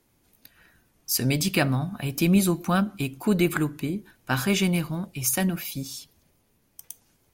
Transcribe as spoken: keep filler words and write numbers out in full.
Ce médicament a été mis au point et co-développé par Regeneron et Sanofi.